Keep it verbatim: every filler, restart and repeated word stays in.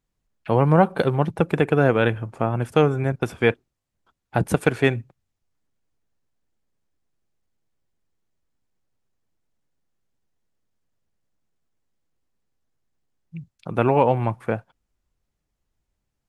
هو المركب المرتب كده كده هيبقى رخم، فهنفترض ان انت سافرت. هتسافر فين؟ ده لغة امك فعلا.